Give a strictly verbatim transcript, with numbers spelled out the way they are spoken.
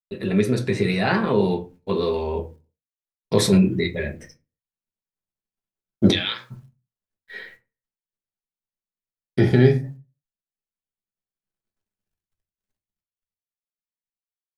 ¿La misma especialidad o, o, o son diferentes? Ya. Ujú.